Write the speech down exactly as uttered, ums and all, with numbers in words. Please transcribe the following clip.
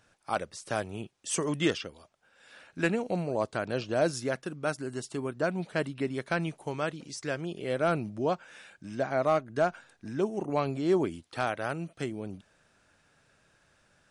عەرەبستانی سعودیەشەوە. لەنێو ئەم وڵاتانەشدا زیاتر باس لە دەستێوەردان و کاریگەریەکانی کۆماری ئیسلامی ئێران بووە لە عێراقدا لەو ڕوانگەیەوەی تاران پەیوەند